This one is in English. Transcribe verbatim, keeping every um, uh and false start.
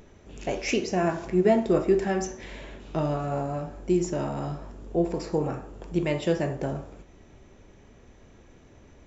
like trips ah we went to a few times uh this uh old folks home ah dementia centre